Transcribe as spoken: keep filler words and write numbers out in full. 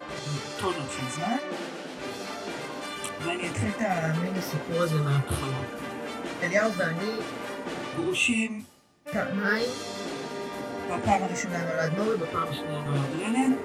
טוב של זמן, ואני אתחיל את המיני סיפור הזה מההתחלה. אליהו ואני גרושים פעמיים, בפעם הראשונה נולד נורי, בפעם השנייה נולד רנן.